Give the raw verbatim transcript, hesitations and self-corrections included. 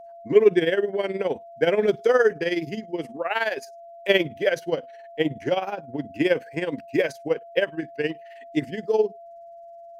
Little did everyone know that on the third day he was rise. And guess what? And God would give him, guess what? Everything. If you go